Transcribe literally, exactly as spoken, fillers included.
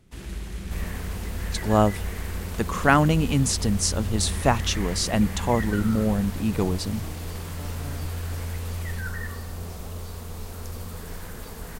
His glove, the crowning instance of his fatuous and tardily mourned egoism.